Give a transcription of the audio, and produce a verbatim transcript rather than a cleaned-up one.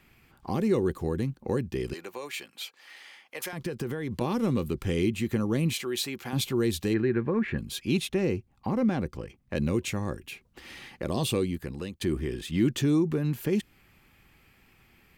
audio recording, or daily devotions. In fact, at the very bottom of the page, you can arrange to receive Pastor Ray's daily devotions each day automatically at no charge. And also, you can link to his YouTube and Facebook.